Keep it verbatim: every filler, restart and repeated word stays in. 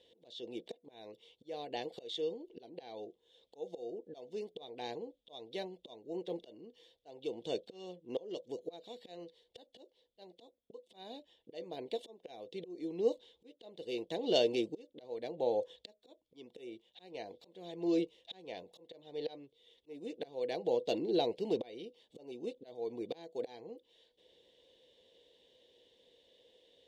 và sự nghiệp cách mạng do Đảng khởi xướng, lãnh đạo, cổ vũ, động viên toàn Đảng, toàn dân, toàn quân trong tỉnh tận dụng thời cơ, nỗ lực vượt qua khó khăn, thách thức, tăng tốc, bứt phá, đẩy mạnh các phong trào thi đua yêu nước, quyết tâm thực hiện thắng lợi nghị quyết Đại hội Đảng bộ các cấp nhiệm kỳ hai nghìn không trăm hai mươi đến hai nghìn không trăm hai mươi lăm, nghị quyết Đại hội Đảng bộ tỉnh lần thứ mười bảy và nghị quyết Đại hội mười ba của Đảng.